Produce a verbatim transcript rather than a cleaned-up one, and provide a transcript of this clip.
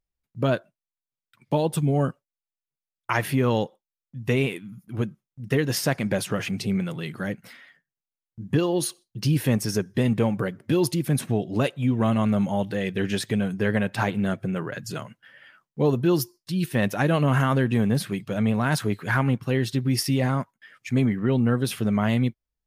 But Baltimore, I feel they would, they're the second best rushing team in the league, right? Bills defense is a bend don't break. Bills defense will let you run on them all day. They're just going to, they're going to tighten up in the red zone. Well, the Bills defense, I don't know how they're doing this week, but I mean, last week, how many players did we see out? Which made me real nervous for the Miami